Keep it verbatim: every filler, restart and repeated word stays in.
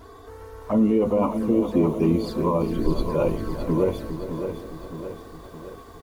Only about forty of these survived to this day, to rest, to rest, to rest.